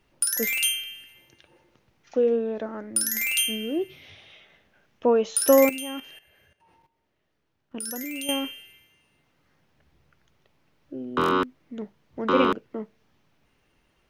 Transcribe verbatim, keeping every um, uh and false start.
poi Estonia, Albania, no, Montenegro, no,